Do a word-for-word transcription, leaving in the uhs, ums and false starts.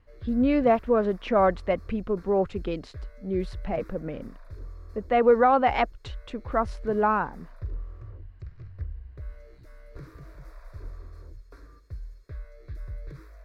He knew that was a charge that people brought against newspapermen, that they were rather apt to cross the line.